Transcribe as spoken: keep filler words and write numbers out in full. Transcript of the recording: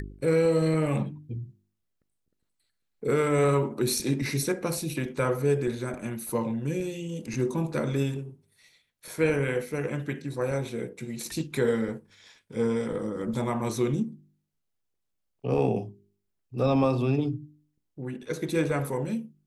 Euh, euh, c'est- je ne sais pas si je t'avais déjà informé. Je compte aller faire, faire un petit voyage touristique euh, euh, dans l'Amazonie. Oh, dans l'Amazonie. Oui. Est-ce que tu es déjà informé?